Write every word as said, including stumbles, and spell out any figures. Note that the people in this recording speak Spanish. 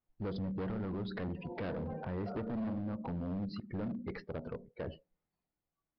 Los meteorólogos calificaron a este fenómeno como un ciclón extratropical.